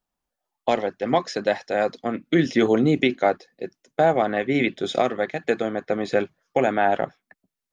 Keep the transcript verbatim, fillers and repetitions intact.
Arvete maksetähtajad on üldjuhul nii pikad, et päevane viivitus arve kättetoimetamisel pole määrav.